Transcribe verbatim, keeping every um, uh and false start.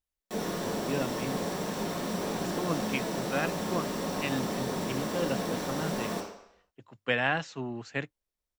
Efectivamente. Es como que jugar con el sentimiento de las personas de recuperar a su ser